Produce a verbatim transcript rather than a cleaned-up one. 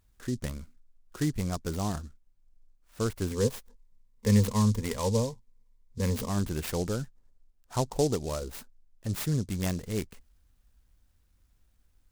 creeping, creeping up his arm. First his wrist, then his arm to the elbow, then his arm to the shoulder. How cold it was, and soon it began to ache.